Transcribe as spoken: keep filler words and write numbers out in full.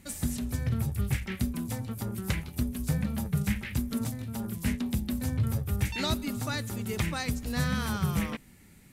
No be fight, we dey fight now.